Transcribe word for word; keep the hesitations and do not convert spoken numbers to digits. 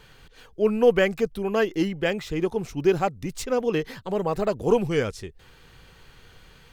অন্য ব্যাঙ্কের তুলনায় এই ব্যাঙ্ক সেইরকম সুদের হার দিচ্ছে না বলে আমার মাথাটা গরম হয়ে আছে।